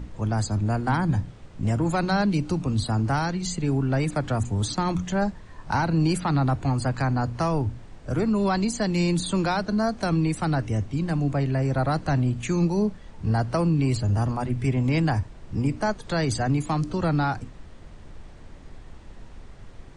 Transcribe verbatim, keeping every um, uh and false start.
voalazany lalàna niarovana ny tompony zandary sy ireo olona efatra voasambotra ary ny fananam-panjakana tao. Ireo no anisany nisongadina tamin'ny fanadihadiana momba ilay raratany Kongo nataon'ny zandarmariam-pirenena. Nitatitra izany famtorana